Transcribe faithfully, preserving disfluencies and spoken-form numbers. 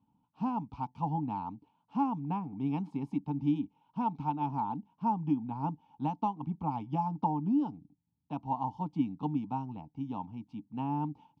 ห้ามพักเข้าห้องน้ำห้ามนั่งไม่งั้นเสียสิทธิ์ทันทีห้ามทานอาหารห้ามดื่มน้ำและต้องอภิปรายอย่างต่อเนื่องแต่พอเอาเข้าจริงก็มีบ้างแหละที่ยอมให้จิบน้ำ